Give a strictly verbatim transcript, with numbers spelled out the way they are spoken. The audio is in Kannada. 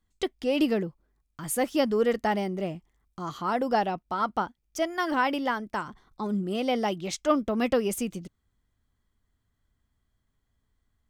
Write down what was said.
ಎಷ್ಟ್ ಕೇಡಿಗಳು, ಅಸಹ್ಯ ದೂರಿರ್ತಾರೆ ಅಂದ್ರೆ ಆ ಹಾಡುಗಾರ ಪಾಪ ಚೆನ್ನಾಗ್ ಹಾಡಿಲ್ಲ ಅಂತ ಅವ್ನ್ ಮೇಲೆಲ್ಲ ಎಷ್ಟೊಂದ್ ಟೊಮೆಟೊ ಎಸೀತಿದ್ರು.